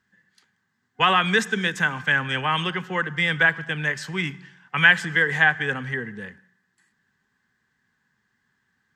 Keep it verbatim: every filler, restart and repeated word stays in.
While I miss the Midtown family and while I'm looking forward to being back with them next week, I'm actually very happy that I'm here today.